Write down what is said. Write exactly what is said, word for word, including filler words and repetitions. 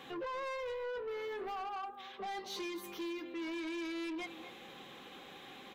very wrong, and she's keeping it